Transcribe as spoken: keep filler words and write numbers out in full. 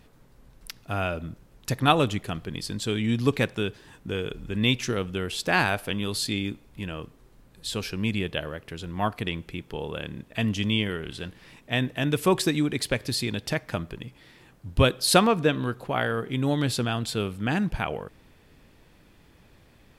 um, technology companies. And so you look at the, the, the nature of their staff and you'll see, you know, social media directors and marketing people and engineers and, and, and the folks that you would expect to see in a tech company. But some of them require enormous amounts of manpower.